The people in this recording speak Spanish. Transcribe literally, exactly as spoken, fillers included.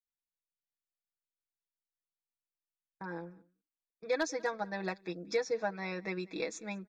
Ah, yo no soy tan fan de Blackpink, yo soy fan de, de B T S, me,